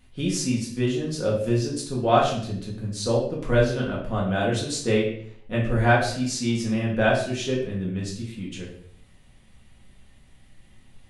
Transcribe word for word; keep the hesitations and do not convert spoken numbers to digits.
He sees visions of visits to Washington to consult the president upon matters of state, and perhaps he sees an ambassadorship in the misty future.